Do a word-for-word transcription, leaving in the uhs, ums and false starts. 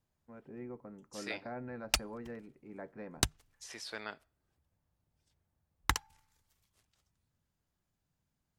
como te digo, con, con sí. la carne, la cebolla y, y la crema. Sí, suena.